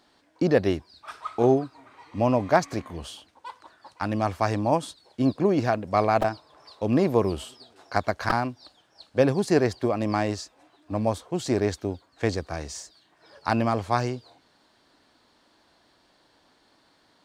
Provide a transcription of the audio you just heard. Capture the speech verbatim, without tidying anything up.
Idade ou monogastricus. Animal famoso inclui a balada omnívoros, katakan, bele husi restu animais, nomos husi restu vegetais. Animal fahi